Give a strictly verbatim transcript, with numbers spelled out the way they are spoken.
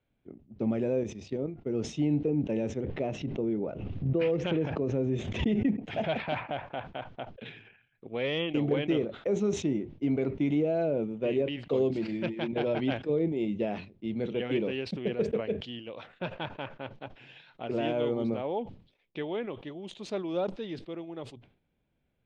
tomaría la decisión, pero sí intentaría hacer casi todo igual. Dos, tres cosas distintas. Bueno, Invertir, bueno. Eso sí, invertiría, daría todo mi dinero a Bitcoin y ya, y me retiro. Y ahorita ya estuvieras tranquilo. Así claro, es, ¿no, Gustavo? Qué bueno, qué gusto saludarte y espero en una futura